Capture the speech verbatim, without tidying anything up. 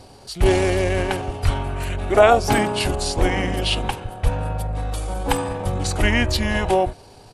След грозы чуть слышен, искрит его